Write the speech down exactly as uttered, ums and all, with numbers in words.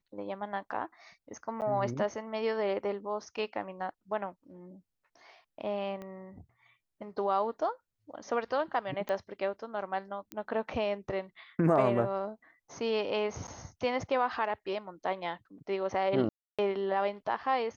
le llaman acá. Es como Ujú. estás en medio de- del bosque caminando, bueno, mm, en, en tu auto, bueno, sobre todo en camionetas, porque auto normal no, no creo que entren, No, no. pero sí es, tienes que bajar a pie de montaña, como te digo, o sea, Mm. el, el- la ventaja es